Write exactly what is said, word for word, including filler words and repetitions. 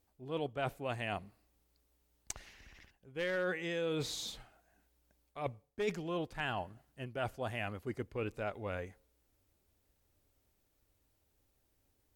little Bethlehem. There is a big little town in Bethlehem, if we could put it that way.